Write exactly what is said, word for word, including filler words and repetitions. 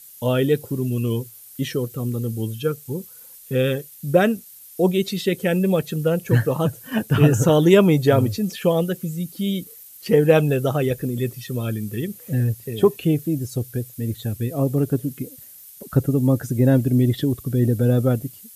aile kurumunu, iş ortamlarını bozacak bu. Ee, ben o geçişe kendim açımdan çok rahat e, sağlayamayacağım için şu anda fiziki çevremle daha yakın iletişim halindeyim. Evet. evet. Çok keyifliydi sohbet Melikşah Bey. Albora Katılım Bankası Genel Müdürü Melikşah Utku Bey ile beraberdik.